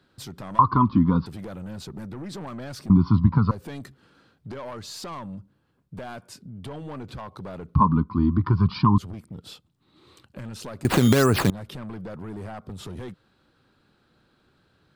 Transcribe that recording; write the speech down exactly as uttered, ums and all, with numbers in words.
Sir Tom, I'll come to you guys if you got an answer. Man, the reason why I'm asking this is because I think there are some that don't want to talk about it publicly because it shows weakness. And it's like, it's embarrassing. I can't believe that really happened. So, hey,